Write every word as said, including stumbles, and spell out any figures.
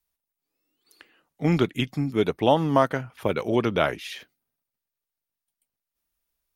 Under iten wurde plannen makke foar de oare deis.